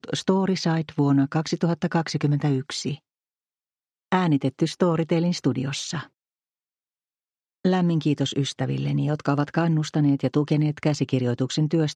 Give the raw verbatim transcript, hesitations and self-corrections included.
Storyside vuonna kaksituhattakaksikymmentäyksi. Äänitetty Storytelin studiossa. Lämmin kiitos ystävilleni, jotka ovat kannustaneet ja tukeneet käsikirjoituksen työstä